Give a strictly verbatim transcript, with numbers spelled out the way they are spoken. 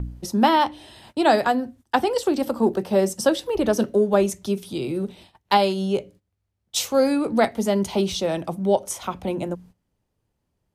met, you know, and I think it's really difficult because social media doesn't always give you a true representation of what's happening in the